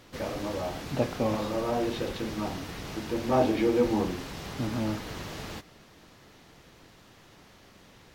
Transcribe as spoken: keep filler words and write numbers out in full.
Carnaval. D'accord. Carnaval è settimana. Tutto in base ci ho le modi. Uh-huh.